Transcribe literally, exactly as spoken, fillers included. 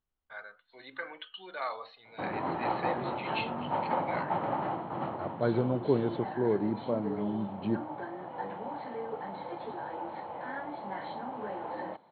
Cara, Floripa é muito plural, assim, né? Recebe gente de tudo que é lugar. Rapaz, eu não conheço Floripa, não, de